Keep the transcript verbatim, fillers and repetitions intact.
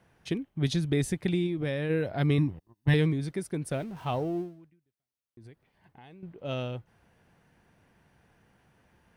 which is basically where, I mean, where your music is concerned. How would you define music? And uh,